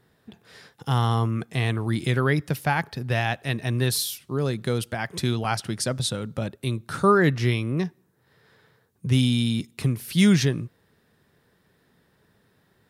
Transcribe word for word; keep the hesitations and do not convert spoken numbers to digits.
Um, and reiterate the fact that, and, and this really goes back to last week's episode, but encouraging the confusion